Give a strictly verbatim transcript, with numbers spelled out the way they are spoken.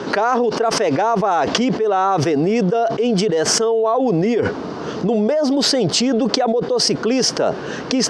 Carro trafegava aqui pela avenida em direção ao Unir, no mesmo sentido que a motociclista que